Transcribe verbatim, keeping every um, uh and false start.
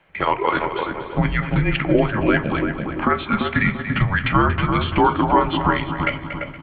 Count items. When you've finished all your labeling, press Escape to return to the Start the Run screen.